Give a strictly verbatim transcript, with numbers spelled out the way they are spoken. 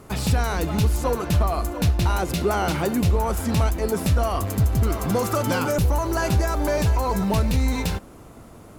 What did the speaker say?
I shine, you a solar car. Eyes blind, how you gonna see my inner star? Hmm. Most of them nah. they from like they're made of money.